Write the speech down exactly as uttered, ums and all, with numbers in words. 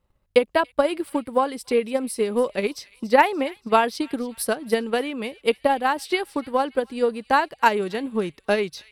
एकटा पैघ football stadium सेहो अछि जाहिमे वार्षिक रूपसँ जनवरीमे एकटा राष्ट्रीय फुटबॉल प्रतियोगिताक आयोजन होइत अछि।